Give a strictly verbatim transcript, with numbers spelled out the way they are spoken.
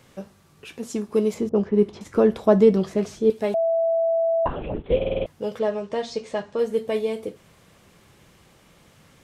Je sais pas si vous connaissez, donc c'est des petites colles trois D, donc celle-ci est pailletée argentée. Donc l'avantage c'est que ça pose des paillettes. Et...